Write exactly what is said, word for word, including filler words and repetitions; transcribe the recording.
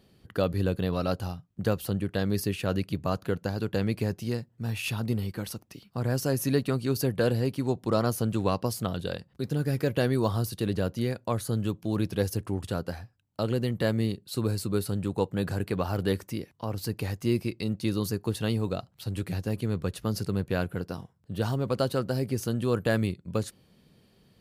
کا بھی لگنے والا تھا۔ جب سنجو ٹیمی سے شادی کی بات کرتا ہے تو ٹیمی کہتی ہے میں شادی نہیں کر سکتی، اور ایسا اسی لیے کیونکہ اسے ڈر ہے کہ وہ پرانا سنجو واپس نہ آ جائے۔ اتنا کہہ کر ٹیمی وہاں سے چلی جاتی ہے اور سنجو پوری طرح سے ٹوٹ جاتا ہے۔ اگلے دن ٹیمی صبح صبح سنجو کو اپنے گھر کے باہر دیکھتی ہے اور اسے کہتی ہے کہ ان چیزوں سے کچھ نہیں ہوگا۔ سنجو کہتا ہے کہ میں بچپن سے تمہیں پیار کرتا ہوں، جہاں میں پتہ چلتا ہے کہ سنجو اور ٹیمی بچپن